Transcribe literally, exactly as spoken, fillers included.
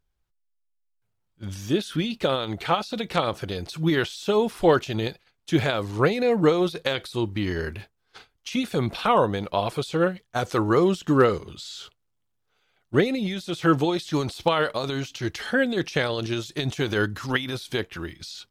This week on Casa de Confidence, we are so fortunate to have Raina Rose Exelbeard, Chief Empowerment Officer at The Rose Grows. Raina uses her voice to inspire others to turn their challenges into their greatest victories.